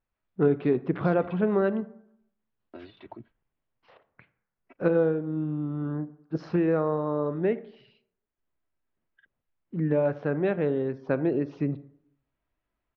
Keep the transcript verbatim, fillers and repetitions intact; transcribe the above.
Ok, t'es prêt à la prochaine, mon ami? Vas-y, je t'écoute. Euh, c'est un mec, il a sa mère et sa mère, et c'est une-